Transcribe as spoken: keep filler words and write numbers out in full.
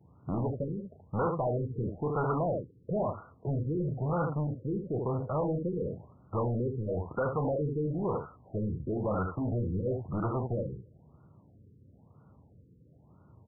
Most items can ship overnight. Yeah, and these guaranteed free shippers only today. Don't miss more special Mother's Day deals. Save big on receiving most beautiful clothes.